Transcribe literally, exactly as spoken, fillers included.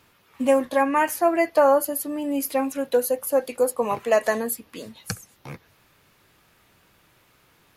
De ultramar sobre todo se suministran frutos exóticos como plátanos y piñas.